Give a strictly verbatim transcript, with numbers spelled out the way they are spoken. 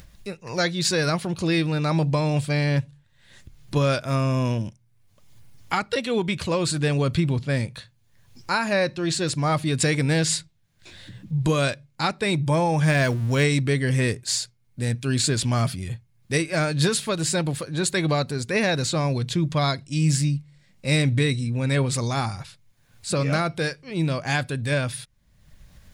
like you said, I'm from Cleveland. I'm a Bone fan. But um, I think it would be closer than what people think. I had Three six Mafia taking this, but I think Bone had way bigger hits than Three six Mafia. They uh, just for the simple, just think about this. They had a song with Tupac, Easy, and Biggie when they was alive. So yep. Not that, you know, after death.